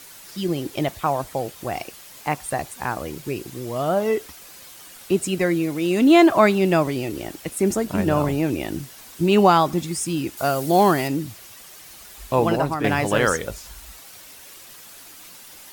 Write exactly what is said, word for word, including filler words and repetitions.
healing in a powerful way. X X Allie. Wait, what? It's either you reunion or you know reunion. It seems like you I know, know reunion. Meanwhile, did you see uh, Lauren? Oh, one Lauren's of the harmonizers. Being hilarious.